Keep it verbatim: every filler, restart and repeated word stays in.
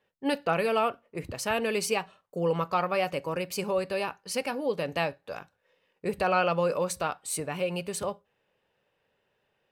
Nyt tarjolla on yhtä säännöllisiä kulmakarva- ja tekoripsihoitoja sekä huulten täyttöä. Yhtä lailla voi ostaa syvähengitysop.